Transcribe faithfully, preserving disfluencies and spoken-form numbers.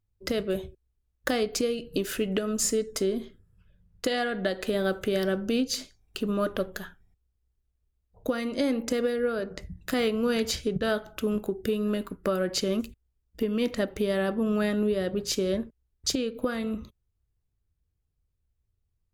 Entebbe ka itye i freedom city tero dakika pyerabic ki motoka. Kwany Entebbe road ka ingwec idok tung kupiny me Kuporoceng pi mita pyerabungwen wi abicel ci ikwany